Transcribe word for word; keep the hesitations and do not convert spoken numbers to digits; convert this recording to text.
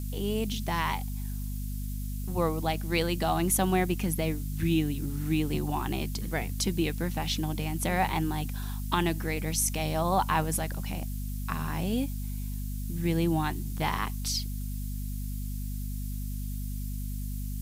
age that were like really going somewhere because they really, really wanted right. to be a professional dancer. And like on a greater scale, I was like, okay, I really want that